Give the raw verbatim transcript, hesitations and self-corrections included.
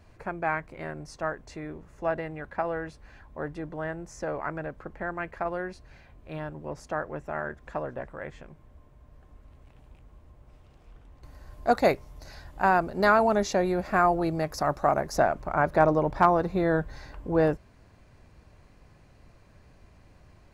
come back and start to flood in your colors or do blends. So I'm going to prepare my colors and we'll start with our color decoration. Okay, um, now I want to show you how we mix our products up. I've got a little palette here with